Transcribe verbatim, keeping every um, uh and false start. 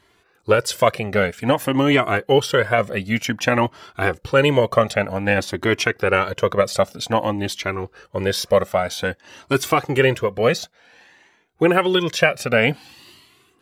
Let's fucking go. If you're not familiar, I also have a YouTube channel. I have plenty more content on there, so go check that out. I talk about stuff that's not on this channel, on this Spotify. So let's fucking get into it, boys. We're going to have a little chat today